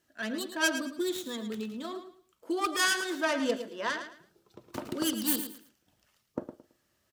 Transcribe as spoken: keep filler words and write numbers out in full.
Они как бы пышные были днем. Куда мы залезли, а? Уйди.